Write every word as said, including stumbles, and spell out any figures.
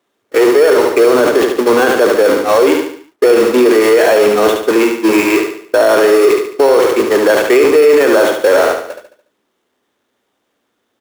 È vero che è una testimonianza per noi, per dire ai nostri di stare forti nella fede e nella speranza.